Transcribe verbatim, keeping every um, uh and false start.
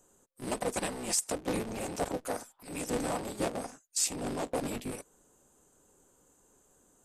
No pretenem ni establir, ni enderrocar, ni donar ni llevar, sinó no venir-hi.